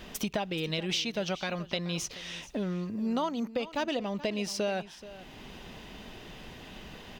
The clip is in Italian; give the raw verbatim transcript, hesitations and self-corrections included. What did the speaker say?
vestita bene, è riuscito a giocare un tennis um, non impeccabile, ma un tennis uh,